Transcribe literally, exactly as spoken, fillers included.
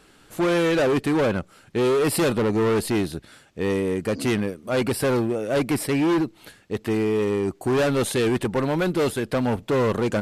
fuera, ¿viste? Y bueno, eh, es cierto lo que vos decís, eh, Cachín, hay que ser, hay que seguir este, cuidándose, ¿viste? Por momentos estamos todos re